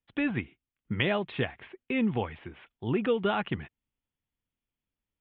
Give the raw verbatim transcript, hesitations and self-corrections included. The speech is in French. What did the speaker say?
It's busy. Mail checks, invoices, legal documents.